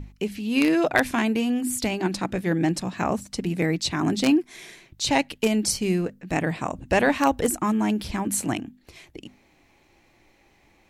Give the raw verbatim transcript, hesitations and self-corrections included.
If you are finding staying on top of your mental health to be very challenging, check into BetterHelp. BetterHelp is online counseling. The